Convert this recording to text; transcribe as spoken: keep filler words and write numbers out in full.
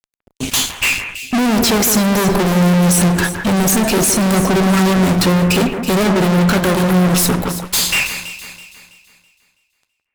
Buli kyosinga okulima emasaka. Emasaka esinga kulimwayo amatooke era buli maka galina olusuku.